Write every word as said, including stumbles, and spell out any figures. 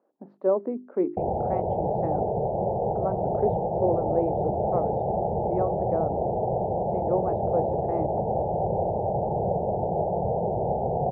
A stealthy, creeping, cranching sound among the crisp fallen leaves of the forest beyond the garden seemed almost close at hand.